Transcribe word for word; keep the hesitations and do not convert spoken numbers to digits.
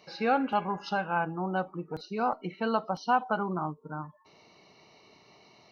arrossegant una aplicació i fent-la passar per una altra.